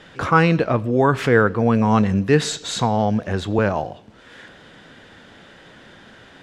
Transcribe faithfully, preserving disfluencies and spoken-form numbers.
kind of warfare going on in this psalm as well.